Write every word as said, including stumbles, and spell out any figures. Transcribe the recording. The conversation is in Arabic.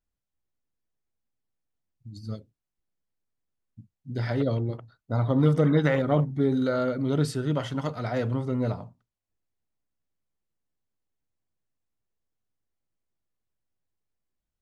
بالظبط. دي حقيقة والله. ده احنا كنا بنفضل ندعي يا رب المدرس يغيب عشان ناخد ألعاب ونفضل نلعب.